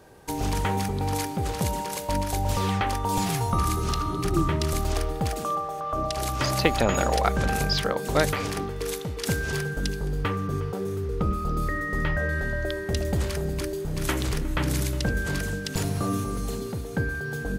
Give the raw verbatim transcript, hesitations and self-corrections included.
Let's take down their weapons real quick.